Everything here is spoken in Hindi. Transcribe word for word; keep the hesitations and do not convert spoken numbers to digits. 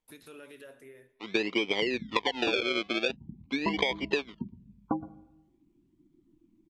भी तो लगी जाती है। बिल्कुल भाई, मतलब तीन कॉफी तो